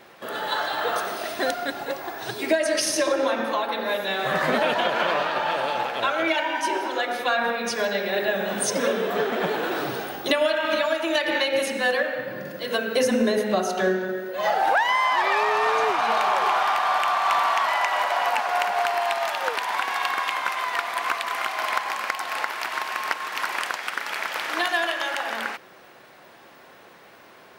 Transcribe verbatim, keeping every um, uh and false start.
You guys are so in my pocket right now. I'm gonna be on YouTube for like five weeks running. I know, it's cool. You know what? The only thing that can make this better is a, is a Mythbuster.